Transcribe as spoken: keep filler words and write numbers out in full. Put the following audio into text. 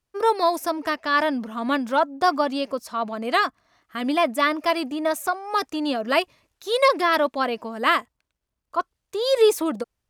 राम्रो मौसमका कारण भ्रमण रद्द गरिएको छ भनेर हामीलाई जानकारी दिनसम्म तिनीहरूलाई किन गाह्रो परेको होला? कति रिस उठ्दो!